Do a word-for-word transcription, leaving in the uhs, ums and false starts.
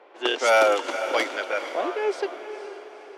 Just uh, fighting at that. Why you guys